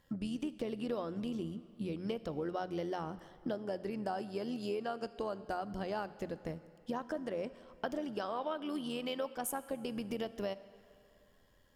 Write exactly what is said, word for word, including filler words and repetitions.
ಬೀದಿ ಕೆಳಗಿರೋ ಅಂಗಡಿಲಿ ಎಣ್ಣೆ ತಗೊಳ್ವಾಗ್ಲೆಲ್ಲ ನಂಗೆ ಅದರಿಂದ ಎಲ್ಲಿ ಏನಾಗುತ್ತೋ ಅಂತ ಭಯ ಆಗ್ತಿರುತ್ತೆ. ಯಾಕಂದರೆ ಅದರಲ್ಲಿ ಯಾವಾಗಲೂ ಏನೇನೋ ಕಸ ಕಡ್ಡಿ ಬಿದ್ದಿರತ್ವೆ.